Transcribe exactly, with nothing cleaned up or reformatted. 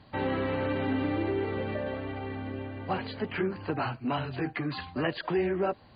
What's the truth about Mother Goose? Let's clear up